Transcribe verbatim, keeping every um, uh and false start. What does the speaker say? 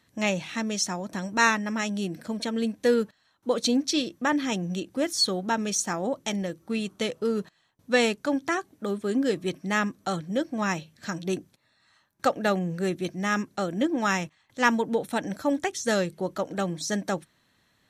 ngày hai mươi sáu tháng ba năm hai nghìn không trăm lẻ bốn, Bộ Chính trị ban hành nghị quyết số ba mươi sáu N Q T U về công tác đối với người Việt Nam ở nước ngoài, khẳng định cộng đồng người Việt Nam ở nước ngoài là một bộ phận không tách rời của cộng đồng dân tộc.